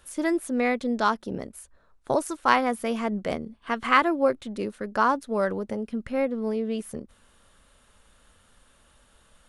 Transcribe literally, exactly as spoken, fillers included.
hidden Samaritan documents, falsified as they had been, have had a work to do for God's word within comparatively recent